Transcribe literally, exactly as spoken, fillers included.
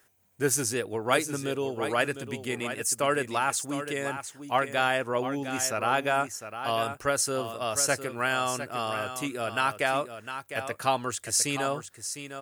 This is it. We're right in the middle. We're right at the beginning. It started last weekend. Our guy, Raul Lizarraga, uh, impressive uh, second round uh, t- uh, knockout at the Commerce Casino.